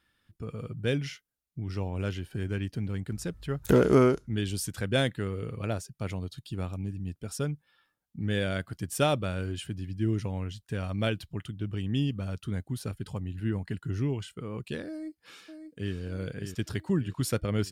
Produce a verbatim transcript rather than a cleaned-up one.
euh, belge, où genre là j'ai fait Daily Thundering Concept, tu vois. Ouais, ouais. Mais je sais très bien que voilà, c'est pas le genre de truc qui va ramener des milliers de personnes. Mais à côté de ça, bah, je fais des vidéos, genre j'étais à Malte pour le truc de Bring Me, bah, tout d'un coup ça a fait trois mille vues en quelques jours. Je fais ok. Et, euh, et c'était très cool. Du coup, ça permet aussi